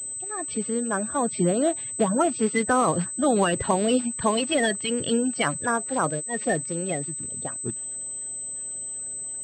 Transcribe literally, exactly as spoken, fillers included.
那其实蛮好奇的，因为两位其实都有入围同一同一届的金鹰奖，那不晓得那次的经验是怎么样？